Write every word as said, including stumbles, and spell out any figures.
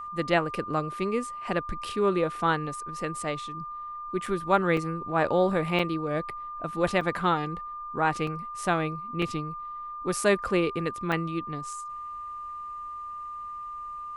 The delicate long fingers had a peculiar fineness of sensation, which was one reason why all her handiwork, of whatever kind, writing, sewing, knitting, was so clear in its minuteness.